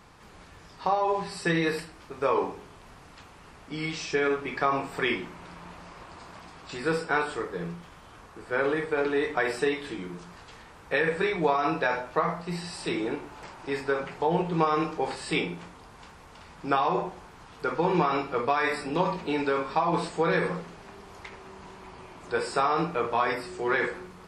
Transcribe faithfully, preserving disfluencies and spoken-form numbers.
How sayest thou, ye shall become free? Jesus answered them, Verily, verily, I say to you, every one that practices sin is the bondman of sin. Now, the bondman abides not in the house forever. The Son abides forever.